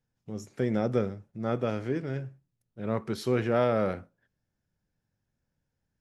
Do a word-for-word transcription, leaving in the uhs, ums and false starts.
Mas não tem nada, nada a ver, né? Era uma pessoa já.